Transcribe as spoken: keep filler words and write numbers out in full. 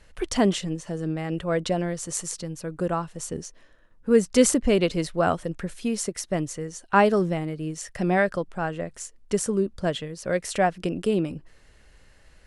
pretensions has a man toward generous assistants or good offices, who has dissipated his wealth in profuse expenses, idle vanities, chimerical projects, dissolute pleasures, or extravagant gaming.